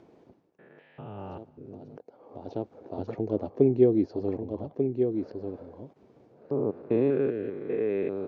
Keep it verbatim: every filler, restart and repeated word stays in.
아, 맞아, 맞아. 그런가 나쁜 기억이 있어서 그런가 나쁜 기억이 있어서 그런가. 그, 에, 에,